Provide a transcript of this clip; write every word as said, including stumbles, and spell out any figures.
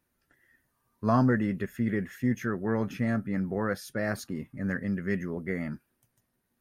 Lombardy defeated future world champion Boris Spassky in their individual game.